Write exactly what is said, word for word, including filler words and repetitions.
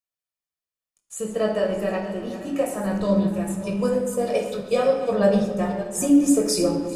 Se trata de características anatómicas que pueden ser estudiados por la vista sin disección.